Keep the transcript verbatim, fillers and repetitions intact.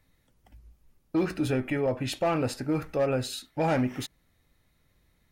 Õhtusöök jõuab hispaanlaste kõhtu alles vahemikus